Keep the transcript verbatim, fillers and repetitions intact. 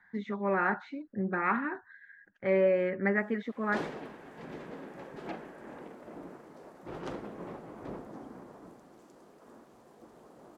de chocolate em barra, é, mas aquele chocolate...